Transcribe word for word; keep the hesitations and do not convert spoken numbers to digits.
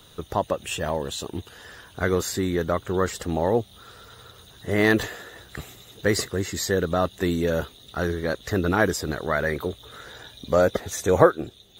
a pop-up shower or something. I go see uh, Doctor Rush tomorrow, and basically she said about the, uh, I got tendonitis in that right ankle, but it's still hurting.